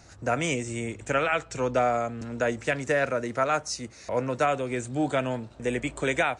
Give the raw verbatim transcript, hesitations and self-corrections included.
da mesi. Tra l'altro da, dai piani terra dei palazzi ho notato che sbucano delle piccole capsule